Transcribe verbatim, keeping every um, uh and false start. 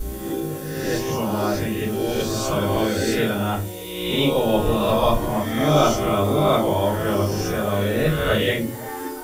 Varsinkin uusissa oli paljon siinä viikonlopun tapahtumat Jyväskylän Uraco-aukiolla, kun siellä oli Effe Jenk